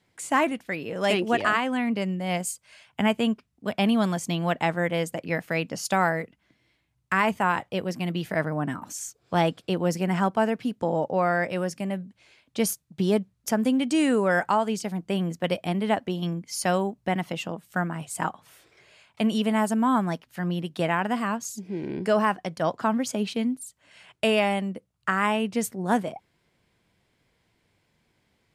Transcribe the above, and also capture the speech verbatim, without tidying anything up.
excited for you. Like Thank what you. I learned in this, and I think anyone listening, whatever it is that you're afraid to start, I thought it was going to be for everyone else. Like it was going to help other people, or it was going to just be a something to do, or all these different things. But it ended up being so beneficial for myself. And even as a mom, like for me to get out of the house, mm-hmm. go have adult conversations, and I just love it.